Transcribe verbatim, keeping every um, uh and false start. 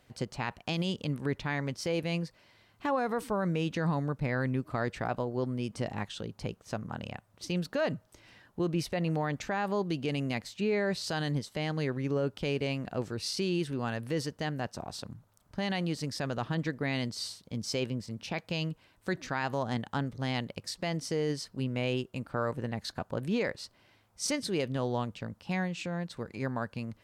to tap any in retirement savings. However, for a major home repair or new car travel, we'll need to actually take some money out. Seems good. We'll be spending more on travel beginning next year. Son and his family are relocating overseas. We want to visit them. That's awesome. Plan on using some of the hundred grand in, in savings and checking for travel and unplanned expenses we may incur over the next couple of years. Since we have no long-term care insurance, we're earmarking